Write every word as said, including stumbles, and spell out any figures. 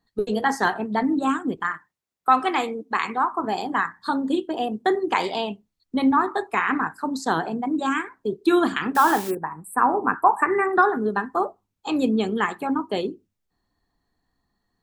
vì người ta sợ em đánh giá người ta. Còn cái này bạn đó có vẻ là thân thiết với em, tin cậy em, nên nói tất cả mà không sợ em đánh giá, thì chưa hẳn đó là người bạn xấu, mà có khả năng đó là người bạn tốt. Em nhìn nhận lại cho nó kỹ.